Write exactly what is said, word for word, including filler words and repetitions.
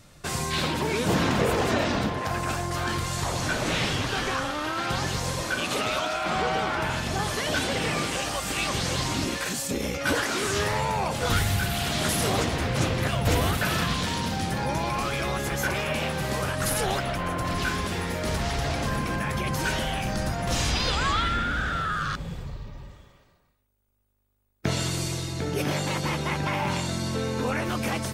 俺の勝ち